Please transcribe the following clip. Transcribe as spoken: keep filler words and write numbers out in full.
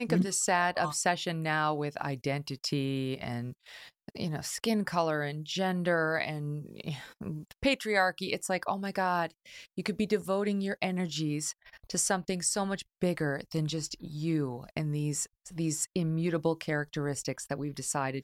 Think of this sad obsession now with identity and, you know, skin color and gender and patriarchy. It's like, oh my God, you could be devoting your energies to something so much bigger than just you and these these immutable characteristics that we've decided